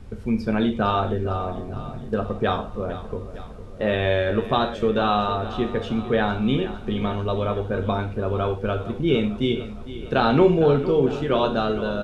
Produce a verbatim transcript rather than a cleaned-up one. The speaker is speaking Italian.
funzionalità della, della, della propria app, ecco. Eh, lo faccio da circa cinque anni, prima non lavoravo per banche, lavoravo per altri clienti. Tra non molto uscirò dal